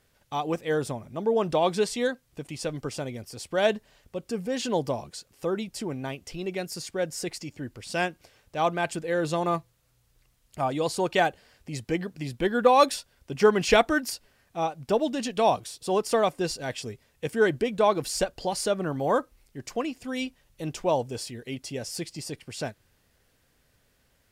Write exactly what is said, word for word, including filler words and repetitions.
uh, with Arizona. Number one dogs this year, fifty-seven percent against the spread, but divisional dogs, thirty-two and nineteen against the spread, sixty-three percent. That would match with Arizona. Uh, you also look at these bigger these bigger dogs, the German Shepherds, uh, double-digit dogs. So let's start off this, actually. If you're a big dog of set plus seven or more, you're twenty-three and twelve this year, A T S, sixty-six percent.